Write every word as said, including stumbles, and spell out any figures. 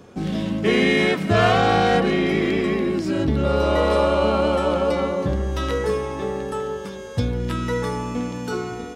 If that isn't love.